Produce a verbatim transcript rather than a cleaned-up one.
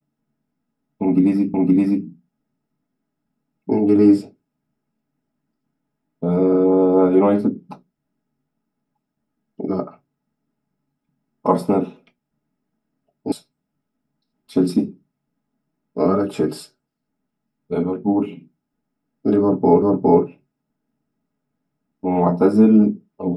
إنجليزي إنجليزي إنجليزي. آه يونايتد. لا. أرسنال. تشيلسي. ولا تشيلسي. ليفربول. ليفربول ليفربول. معتزل أو